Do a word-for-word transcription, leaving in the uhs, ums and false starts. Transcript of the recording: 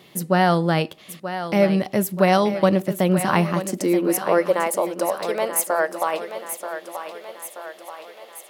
As well, like, as well, um, like, as well, um, one of the things well, that I had to do was organise all the documents for our clients.